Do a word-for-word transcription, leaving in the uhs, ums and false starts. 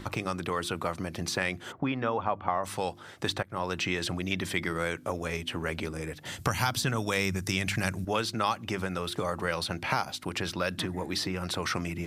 knocking on the doors of government and saying, we know how powerful this technology is and we need to figure out a way to regulate it, perhaps in a way that the internet was not given those guardrails and passed, which has led to what we see on social media.